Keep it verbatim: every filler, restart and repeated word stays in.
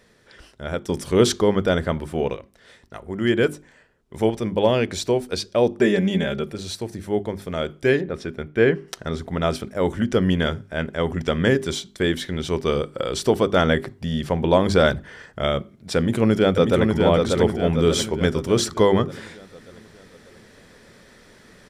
Uh, het tot rust komen uiteindelijk gaan bevorderen. Nou, hoe doe je dit? Bijvoorbeeld een belangrijke stof is L-theanine. Dat is een stof die voorkomt vanuit thee, dat zit in thee. En dat is een combinatie van L-glutamine en L-glutameet. Dus twee verschillende soorten uh, stoffen uiteindelijk die van belang zijn. Uh, het zijn micronutriënten uiteindelijk een belangrijke stof om dus wat meer tot rust te komen.